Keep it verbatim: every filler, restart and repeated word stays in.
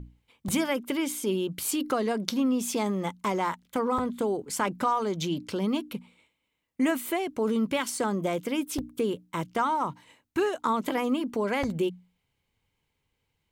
Directrice et psychologue clinicienne à la Toronto Psychology Clinic, le fait pour une personne d'être étiquetée à tort peut entraîner pour elle des